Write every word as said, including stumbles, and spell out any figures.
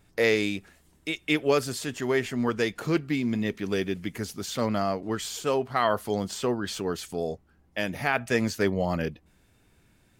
a it, it was a situation where they could be manipulated because the Son'a were so powerful and so resourceful and had things they wanted.